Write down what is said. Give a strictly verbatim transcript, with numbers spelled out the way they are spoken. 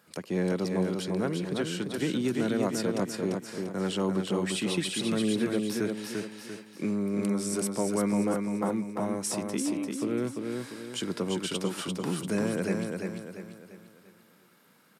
Takie rozmowy przed nami, chociaż dwie i jedna relacja, tak należałoby to uściślić, przynajmniej wywiad z zespołem Ampa City, który przygotował Krzysztof Buzdę.